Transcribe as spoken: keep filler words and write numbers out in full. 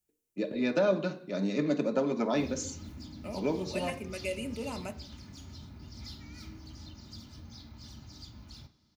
يا يا ده أو ده، يعني يا إما تبقى دولة جماعية بس، أو اه دولة بقول لك صناعية. المجالين دول عامة.